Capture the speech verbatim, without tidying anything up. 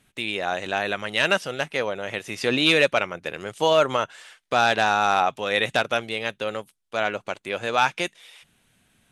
actividades. Las de la mañana son las que, bueno, ejercicio libre para mantenerme en forma, para poder estar también a tono para los partidos de básquet.